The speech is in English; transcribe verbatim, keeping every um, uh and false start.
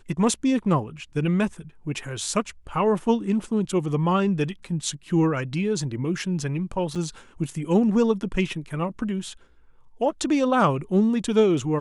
It must be acknowledged that a method which has such powerful influence over the mind that it can secure ideas and emotions and impulses which the own will of the patient cannot produce, ought to be allowed only to those who are